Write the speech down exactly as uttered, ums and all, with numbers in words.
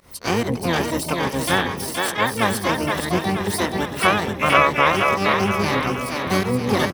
And irresistible desserts. Start by saving thirty-three percent with Prime on our body-clearing candles.